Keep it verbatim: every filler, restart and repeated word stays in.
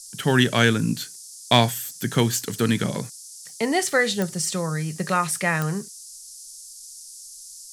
Tory Island off the coast of Donegal. In this version of the story, the Glasgown,